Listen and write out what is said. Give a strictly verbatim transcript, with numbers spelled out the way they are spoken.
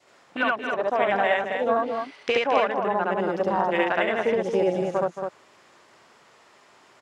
Hur lång tid det tar innan det? Det tar inte många minuter här utan det är fyra